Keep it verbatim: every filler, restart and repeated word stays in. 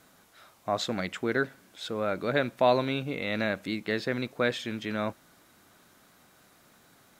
also my Twitter. So uh, go ahead and follow me, and uh, if you guys have any questions, you know,